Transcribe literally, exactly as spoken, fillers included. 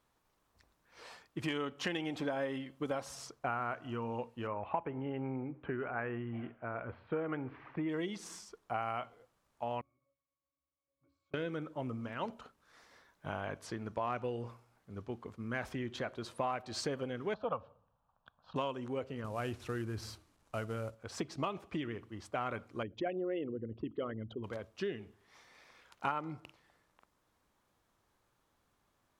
If you're tuning in today with us, uh, you're, you're hopping in to a, uh, a sermon series uh, on the Sermon on the Mount. Uh, it's in the Bible, in the book of Matthew, chapters five to seven, and we're sort of slowly working our way through this over a six-month period. We started late January, and we're going to keep going until about June. Um,